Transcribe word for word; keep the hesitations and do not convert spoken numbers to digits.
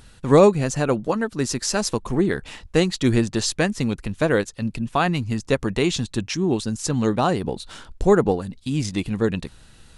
The rogue has had a wonderfully successful career, thanks to his dispensing with Confederates and confining his depredations to jewels and similar valuables, portable and easy to convert into